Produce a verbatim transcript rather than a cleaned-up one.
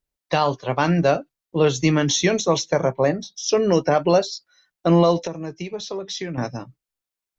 D'altra banda, les dimensions dels terraplens són notables en l'alternativa seleccionada.